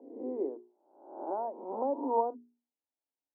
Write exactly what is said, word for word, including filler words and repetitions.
Jeez. Uh, you might be one.